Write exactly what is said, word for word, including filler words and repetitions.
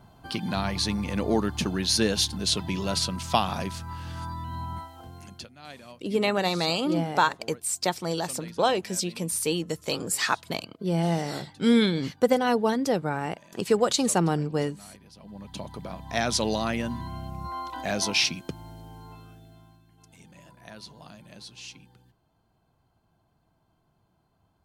recognizing in order to resist. This would be lesson five. Tonight, you know what I mean? Yeah. But it's definitely less of a blow because you can see the things happening. Yeah. Mm. But then I wonder, right, if you're watching someone with... I want to talk about as a lion, as a sheep. Amen. As a lion, as a sheep.